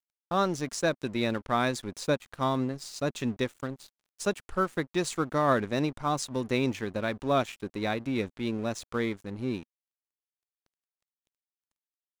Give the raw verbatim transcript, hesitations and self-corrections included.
Hans accepted the enterprise with such calmness, such indifference, such perfect disregard of any possible danger that I blushed at the idea of being less brave than he.